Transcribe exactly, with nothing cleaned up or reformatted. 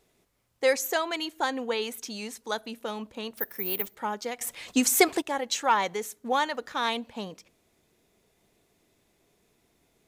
There are so many fun ways to use fluffy foam paint for creative projects. You've simply got to try this one-of-a-kind paint.